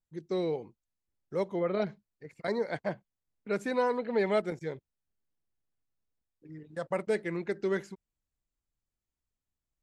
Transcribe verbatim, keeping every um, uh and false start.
Un poquito loco, ¿verdad? Extraño. Pero sí, no, nunca me llamó la atención. Y, y aparte de que nunca tuve ex-